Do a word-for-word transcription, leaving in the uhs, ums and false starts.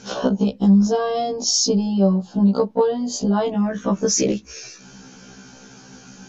the ancient city of Nicopolis lie north of the city.